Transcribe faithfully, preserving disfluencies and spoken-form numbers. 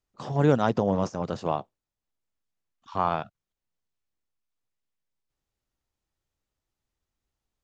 変わりはないと思いますね、私は。はい。